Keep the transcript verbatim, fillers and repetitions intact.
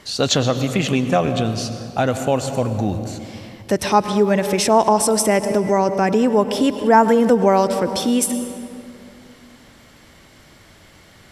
such as artificial intelligence, are a force for good. The top U N official also said the world body will keep rallying the world for peace,